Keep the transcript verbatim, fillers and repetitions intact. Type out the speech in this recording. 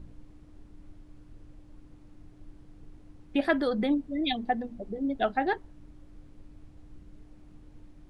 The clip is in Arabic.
في حد قدامك يعني، او حد مقدم لك او حاجه؟